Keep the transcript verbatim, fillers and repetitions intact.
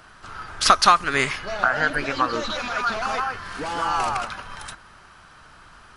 Stop talking to me. I had to get my loot. Wow.